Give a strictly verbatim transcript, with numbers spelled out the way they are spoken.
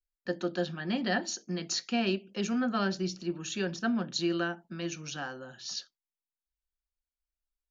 De totes maneres, Netscape és una de les distribucions de Mozilla més usades.